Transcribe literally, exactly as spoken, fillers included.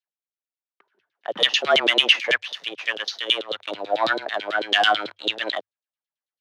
Additionally, many strips feature the city looking worn and run down even